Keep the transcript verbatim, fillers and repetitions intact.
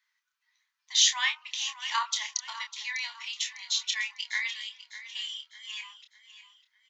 The shrine became the object of imperial patronage during the early Heian.